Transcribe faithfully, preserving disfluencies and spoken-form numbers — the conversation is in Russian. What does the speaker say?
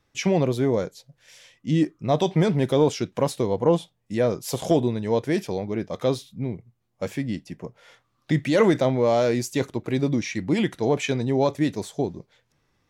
почему он развивается? И на тот момент мне казалось, что это простой вопрос. Я со сходу на него ответил. Он говорит, оказывается, ну, офигеть, типа, ты первый там а из тех, кто предыдущие были, кто вообще на него ответил сходу.